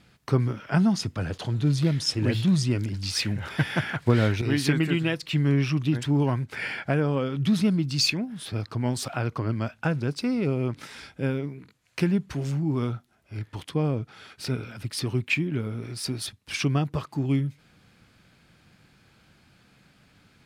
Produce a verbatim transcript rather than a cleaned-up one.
Comme... Ah non, c'est pas la trente-deuxième, c'est oui. la douzième édition. Voilà, j'ai... oui, c'est mes lunettes qui me jouent des oui. tours. Alors, douzième édition, ça commence à, quand même à dater. Euh, euh, quel est pour vous, euh, et pour toi, ce, avec ce recul, ce, ce chemin parcouru ?